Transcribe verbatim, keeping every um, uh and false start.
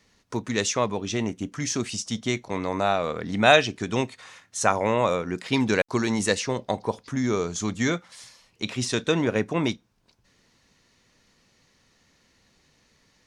population aborigène était plus sophistiquée qu'on en a euh, l'image et que donc ça rend euh, le crime de la colonisation encore plus euh, odieux. Et Chris Sutton lui répond « Mais